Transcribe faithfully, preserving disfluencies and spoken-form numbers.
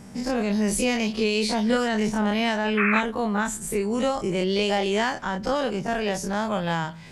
Esto lo que nos decían es que ellas logran de esta manera darle un marco más seguro y de legalidad a todo lo que está relacionado con la